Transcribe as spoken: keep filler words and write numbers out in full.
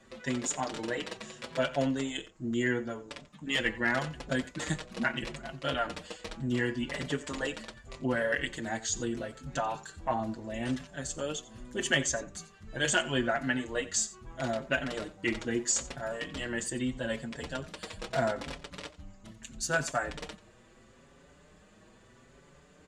things on the lake, but only near the near the ground, like not near the ground, but um near the edge of the lake, where it can actually like dock on the land, I suppose, which makes sense. And there's not really that many lakes, uh, that many like big lakes uh, near my city that I can think of, um, so that's fine.